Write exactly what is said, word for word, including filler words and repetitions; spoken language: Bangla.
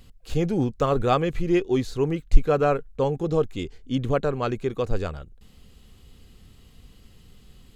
খেদু তাঁর গ্রামে ফিরে ওই শ্রমিক ঠিকাদার টঙ্কধরকে ইটভাটার মালিকের কথা জানান